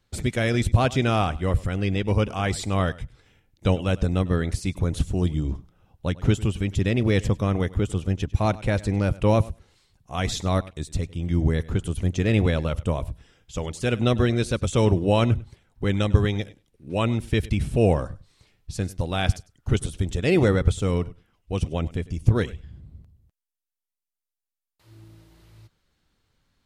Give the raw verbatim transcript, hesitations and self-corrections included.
Mikaelis Pagina, your friendly neighborhood eye snark. Don't let the numbering sequence fool you. Like Christos Vincit anywhere took on where Christos Vincit podcasting left off, I Snark is taking you where Christos Vincit anywhere left off. So instead of numbering this episode one, we're numbering one fifty-four, since the last Christos Vincit anywhere episode was one fifty-three.